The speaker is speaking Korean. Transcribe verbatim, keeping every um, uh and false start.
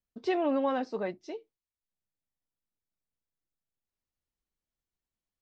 팀을 응원할 수가 있지?